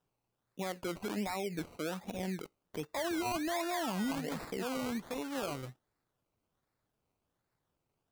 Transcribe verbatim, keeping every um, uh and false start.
Yeah, did he know beforehand that... Oh, yeah, no, no, he was still in favor of it.